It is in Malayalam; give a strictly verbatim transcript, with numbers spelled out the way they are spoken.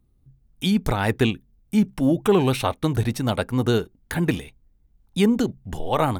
ഈ പ്രായത്തിൽ ഈ പൂക്കളുള്ള ഷർട്ടും ധരിച്ച് നടക്കുന്നത് കണ്ടില്ലേ, എന്ത് ബോറാണ്.